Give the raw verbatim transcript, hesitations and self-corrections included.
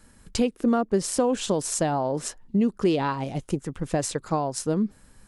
take them up as social cells, nuclei, I think the professor calls them.